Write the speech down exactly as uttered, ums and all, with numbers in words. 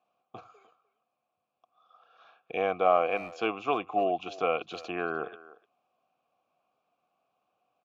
and uh, and so it was really cool just to just to hear